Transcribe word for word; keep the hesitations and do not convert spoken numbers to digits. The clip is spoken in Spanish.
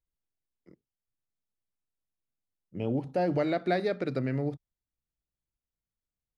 Me gusta igual la playa, pero también me gusta